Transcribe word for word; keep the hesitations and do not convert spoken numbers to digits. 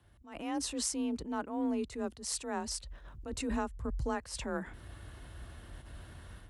My answer seemed not only to have distressed, but to have perplexed her.